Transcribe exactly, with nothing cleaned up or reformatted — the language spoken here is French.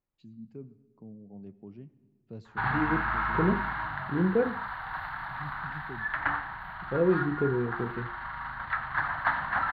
Chez GitHub quand on rend des projets. Enfin, sur Comment Lincoln GitHub. Ah oui, GitHub, ok, ok.